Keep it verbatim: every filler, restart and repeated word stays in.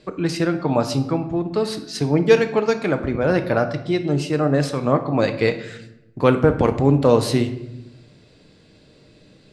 Lo hicieron como a cinco puntos. Según yo recuerdo que la primera de Karate Kid no hicieron eso, ¿no? Como de que golpe por punto, sí.